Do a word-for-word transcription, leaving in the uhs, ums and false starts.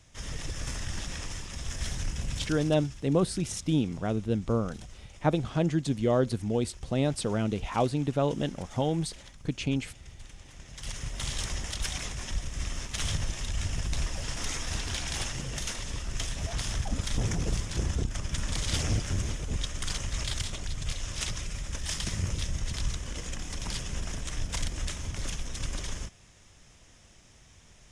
In them, they mostly steam rather than burn. Having hundreds of yards of moist plants around a housing development or homes could change.